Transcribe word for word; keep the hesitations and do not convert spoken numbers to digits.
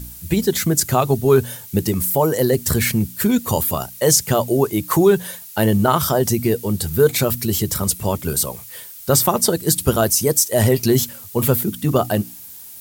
bietet Schmitz Cargo Bull mit dem vollelektrischen Kühlkoffer S K O eCool eine nachhaltige und wirtschaftliche Transportlösung. Das Fahrzeug ist bereits jetzt erhältlich und verfügt über ein